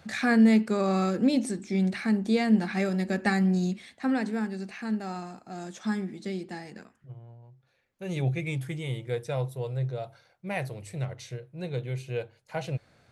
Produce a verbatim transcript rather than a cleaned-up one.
看那个密子君探店的，还有那个丹妮，他们俩基本上就是探的呃川渝这一带的。哦，那你我可以给你推荐一个叫做那个麦总去哪儿吃，那个就是它是。